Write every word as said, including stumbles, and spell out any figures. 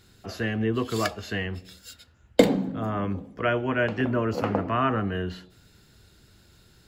the same. They look about the same. Um, but I, what I did notice on the bottom is